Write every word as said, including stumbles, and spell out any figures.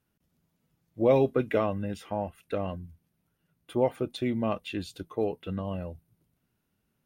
Well begun is half done. To offer too much is to court denial.